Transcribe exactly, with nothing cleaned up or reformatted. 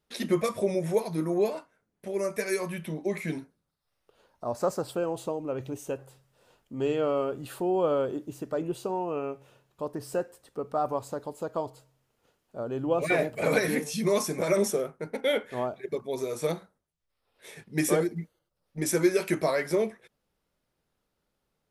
qui peut pas promouvoir de loi pour l'intérieur du tout, aucune. Alors ça, ça se fait ensemble avec les sept. Mais euh, il faut, euh, et, et c'est pas innocent, euh, quand t'es sept, tu peux pas avoir cinquante cinquante. Euh, les lois seront Ouais, bah ouais, promulguées. effectivement, c'est malin ça. Ouais, J'avais pas pensé à ça. Mais ça ouais. veut, mais ça veut dire que par exemple,